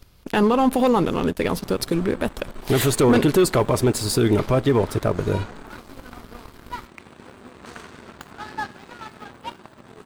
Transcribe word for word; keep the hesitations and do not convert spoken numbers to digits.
ändra de förhållandena lite grann så att det skulle bli bättre. Jag förstår Men, kulturskapare som inte är så sugna på att ge bort sitt arbete.